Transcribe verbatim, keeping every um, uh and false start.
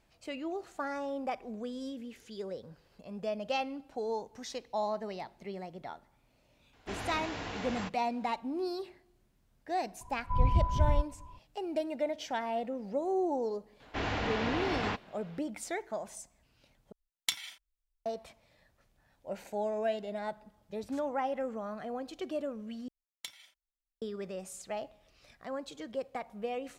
So you will find that wavy feeling. And then again, pull, push it all the way up, three-legged dog. This time, you're gonna bend that knee. Good, stack your hip joints. And then you're gonna try to roll your knee, or big circles. Right, or forward and up. There's no right or wrong. I want you to get a real with this, right? I want you to get that very